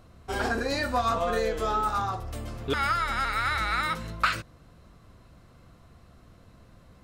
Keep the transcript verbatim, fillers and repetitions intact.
अरे बाप रे बाप।